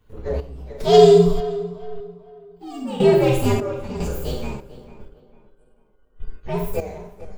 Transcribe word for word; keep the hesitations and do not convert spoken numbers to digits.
A. And the other sample financial statement. Presto.